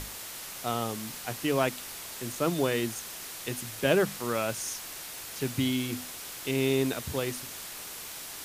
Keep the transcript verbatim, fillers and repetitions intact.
um, I feel like in some ways it's better for us to be in a place